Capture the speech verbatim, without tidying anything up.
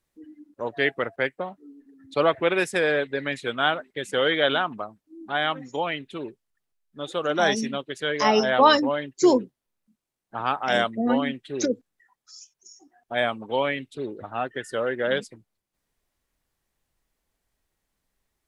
Ok, perfecto. Solo acuérdese de, de mencionar que se oiga el amba. I am going to. No solo el I, sino que se oiga I, I am going, going to. to. Ajá, I, I am going, going to. to. I am going to. Ajá, que se oiga eso.